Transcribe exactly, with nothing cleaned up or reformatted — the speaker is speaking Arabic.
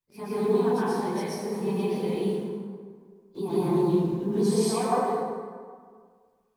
كان يعني مش